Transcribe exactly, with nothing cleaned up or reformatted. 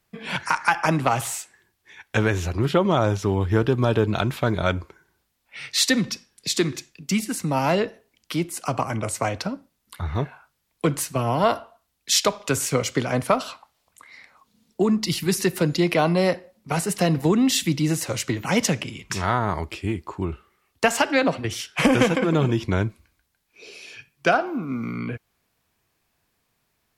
An was? Aber das hatten wir schon mal so. Hör dir mal den Anfang an. Stimmt, stimmt. Dieses Mal geht's aber anders weiter. Aha. Und zwar stoppt das Hörspiel einfach. Und ich wüsste von dir gerne, was ist dein Wunsch, wie dieses Hörspiel weitergeht? Ah, okay, cool. Das hatten wir noch nicht. Das hatten wir noch nicht, nein. Dann